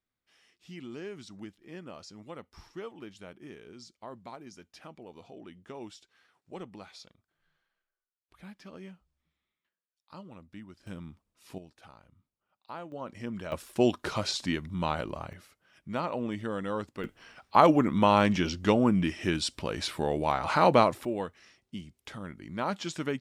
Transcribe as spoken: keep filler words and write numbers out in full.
He lives within us, and what a privilege that is. Our body is the temple of the Holy Ghost. What a blessing. But can I tell you, I want to be with him full time. I want him to have full custody of my life, not only here on earth, but I wouldn't mind just going to his place for a while. How about for eternity? Not just a vacation.